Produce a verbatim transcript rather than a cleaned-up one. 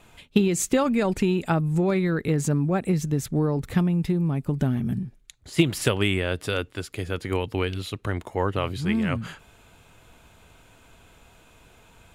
He is still guilty of voyeurism. What is this world coming to, Michael Diamond? Seems silly uh, to, this case had to go all the way to the Supreme Court, obviously, mm. you know.